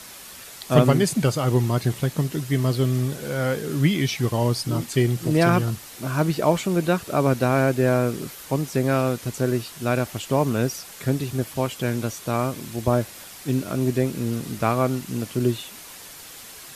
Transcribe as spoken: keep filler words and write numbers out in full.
Von ähm, wann ist denn das Album, Martin? Vielleicht kommt irgendwie mal so ein äh, Reissue raus nach zehn, fünfzehn ja, Jahren. Ja, habe ich auch schon gedacht, aber da der Frontsänger tatsächlich leider verstorben ist, könnte ich mir vorstellen, dass da, wobei in Angedenken daran natürlich